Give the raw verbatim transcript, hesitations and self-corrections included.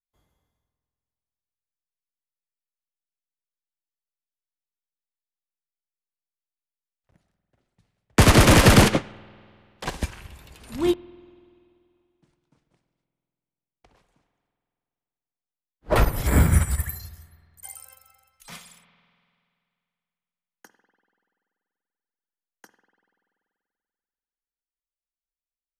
We